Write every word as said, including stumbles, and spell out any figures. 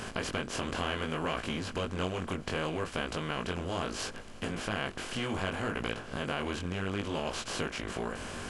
I spent some time in the Rockies, but no one could tell where Phantom Mountain was. In fact, few had heard of it, and I was nearly lost searching for it.